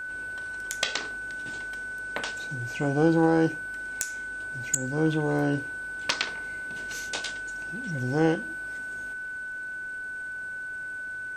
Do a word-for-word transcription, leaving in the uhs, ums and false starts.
So we throw those away, we throw those away, get rid of that.